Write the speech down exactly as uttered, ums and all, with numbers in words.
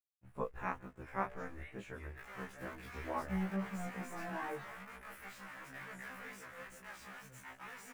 The footpath of the trapper and the fisherman turns down to the water.